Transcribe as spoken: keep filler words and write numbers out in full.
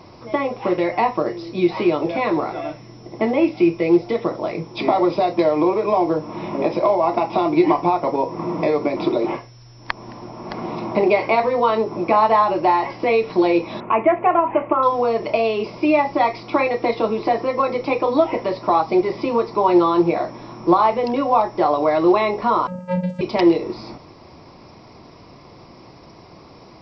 thanked for their efforts you see on camera. And they see things differently. She probably sat there a little bit longer and said, oh, I got time to get my pocketbook, and it would have been too late. And again, everyone got out of that safely. I just got off the phone with a C S X train official who says they're going to take a look at this crossing to see what's going on here. Live in Newark, Delaware, Luann Kahn, C ten News.